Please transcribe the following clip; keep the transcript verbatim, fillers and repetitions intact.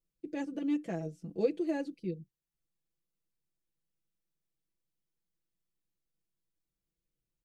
E perto da minha casa. Oito reais o quilo.